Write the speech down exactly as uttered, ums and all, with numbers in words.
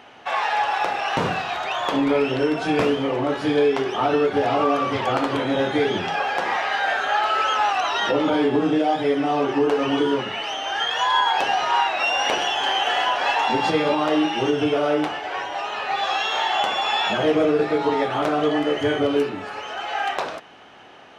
உங்கள் எழுச்சியை, உங்கள் உணர்ச்சியை, ஆர்வத்தை, ஆர்வத்தை காணுகிற நேரத்தில் ஒன்றை உறுதியாக என்னால் கூறிட முடியும். நிச்சயமாய், உறுதியாய் நடைபெறவிருக்கக்கூடிய நாடாளுமன்ற தேர்தலில்